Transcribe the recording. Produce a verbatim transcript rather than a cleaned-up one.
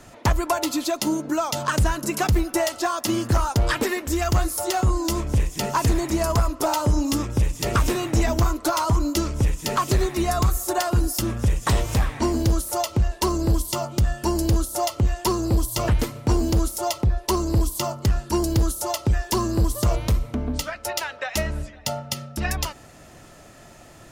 Everybody chiche cool block. Azanti kapinte chapi cup. I didn't dear one sew. I didn't dear one pound. I didn't dear one count. I didn't dear one surrounds. Umuso, umuso, umuso, umuso, umuso, umuso, umuso, umuso. Sweating under A C.